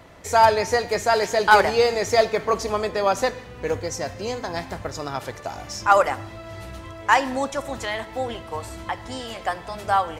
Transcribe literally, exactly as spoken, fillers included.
Sale, sea el que sale, sea el que Ahora, viene, sea el que próximamente va a ser, pero que se atiendan a estas personas afectadas. Ahora, hay muchos funcionarios públicos aquí en el Cantón Daule